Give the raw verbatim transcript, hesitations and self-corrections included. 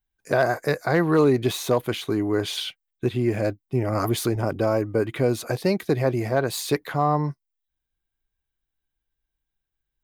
I I I really just selfishly wish that he had, you know, obviously not died, but because I think that had he had a sitcom